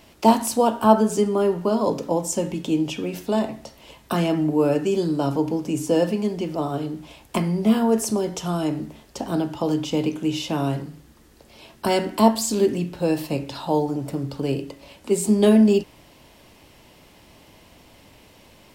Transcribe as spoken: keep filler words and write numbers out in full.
That's what others in my world also begin to reflect. I am worthy, lovable, deserving and divine, and now it's my time to unapologetically shine. I am absolutely perfect, whole and complete. There's no need